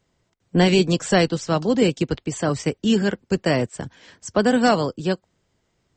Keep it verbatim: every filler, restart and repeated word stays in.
Наведнік сайту «Свабоды», які падпісаўся Ігар, пытаецца: «Спадар Гавал, як